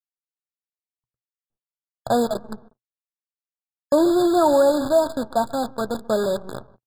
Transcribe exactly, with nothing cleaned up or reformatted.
Ella, ella vuelve a su casa después del colegio.